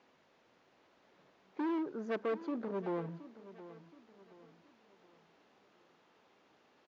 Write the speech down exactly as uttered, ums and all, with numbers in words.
Фильм «Заплати другому».